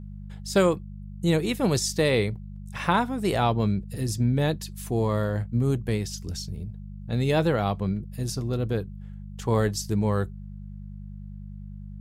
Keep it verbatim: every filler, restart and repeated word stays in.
So, you know, even with Stay, half of the album is meant for mood-based listening, and the other album is a little bit towards the more